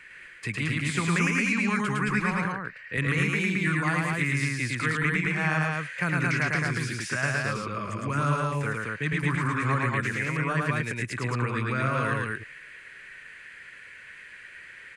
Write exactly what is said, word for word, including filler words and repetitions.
to give you. So maybe you worked really hard, and maybe your life is, is great. Maybe you have kind of the trappings of success, of, of wealth, or maybe you've worked really hard in your family life and it's going really well, or